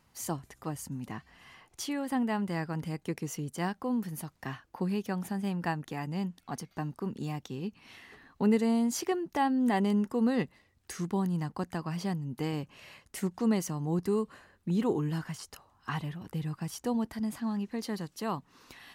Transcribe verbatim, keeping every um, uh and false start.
없어 듣고 왔습니다. 치유상담대학원 대학교 교수이자 꿈 분석가 고혜경 선생님과 함께하는 어젯밤 꿈 이야기. 오늘은 식은땀 나는 꿈을 두 번이나 꿨다고 하셨는데 두 꿈에서 모두 위로 올라가지도 아래로 내려가지도 못하는 상황이 펼쳐졌죠.